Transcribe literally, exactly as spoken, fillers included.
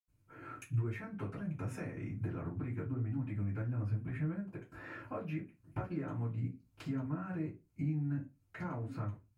duecentotrentasei della rubrica due minuti con italiano semplicemente. Oggi parliamo di chiamare in causa